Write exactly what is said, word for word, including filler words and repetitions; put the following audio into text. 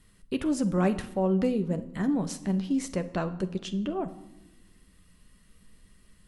It was a bright fall day when Amos and he stepped out the kitchen door.